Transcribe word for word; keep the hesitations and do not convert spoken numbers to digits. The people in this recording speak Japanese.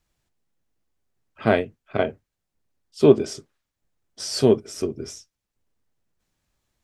はい、はい。そうです。そうです、そうです。